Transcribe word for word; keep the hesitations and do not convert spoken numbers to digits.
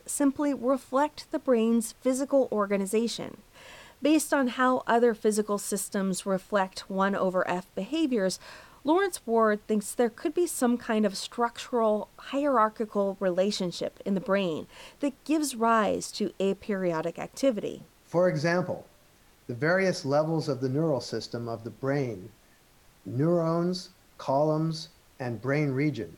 simply reflect the brain's physical organization. Based on how other physical systems reflect one over F behaviors, Lawrence Ward thinks there could be some kind of structural, hierarchical relationship in the brain that gives rise to aperiodic activity. For example, the various levels of the neural system of the brain, neurons, columns, and brain region,